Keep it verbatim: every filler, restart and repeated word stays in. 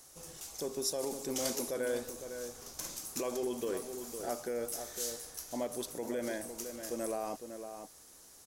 Totul s-a rupt în momentul în care, la golul doi. Dacă am mai pus probleme până la... Până la